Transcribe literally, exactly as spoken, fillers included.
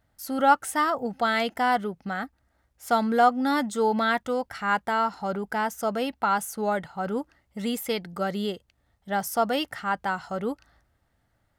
सुरक्षा उपायका रूपमा, संलग्न जोमाटो खाताहरूका सबै पासवर्डहरू रिसेट गरिए र सबै खाताहरू